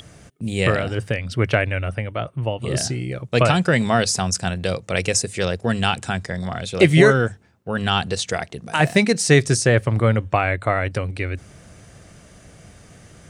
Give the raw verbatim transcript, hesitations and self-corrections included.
yeah. for other things, which I know nothing about Volvo's yeah. C E O. Like but, conquering Mars sounds kind of dope, but I guess if you're like, we're not conquering Mars, you're like, if you're, we're we're not distracted by I that. I think it's safe to say if I'm going to buy a car, I don't give it